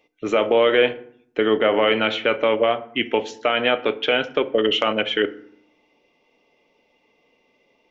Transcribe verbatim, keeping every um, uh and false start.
Zabory, druga wojna światowa i powstania to często poruszane wśród